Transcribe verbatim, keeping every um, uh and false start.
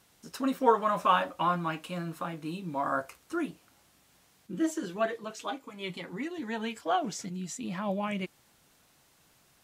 The twenty-four to one oh five on my Canon five D Mark three. This is what it looks like when you get really, really close and you see how wide it